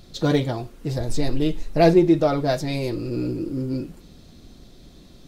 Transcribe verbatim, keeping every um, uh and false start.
गरेका हौँ। यसमा चाहिँ हामीले राजनीतिक दलका चाहिँ